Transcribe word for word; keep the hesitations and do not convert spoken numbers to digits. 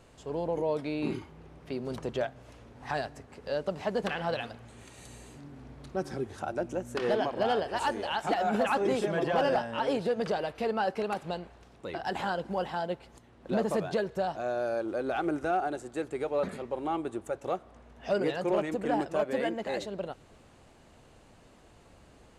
سرور الروقي في منتجع حياتك. طب تحدثنا عن هذا العمل. لا تحرق خالد، لا لا لا لا لا لا من العدل لا لا اي مجالك، كلمات كلمات من؟ طيب الحانك مو الحانك؟ متى سجلته؟ آه العمل ذا انا سجلته قبل ادخل البرنامج بفتره. حلو، يعني ترتب له ترتب انك عشان البرنامج.